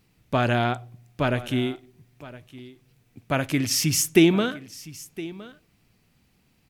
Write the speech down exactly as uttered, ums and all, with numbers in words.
para, para, que, para, que, para que el sistema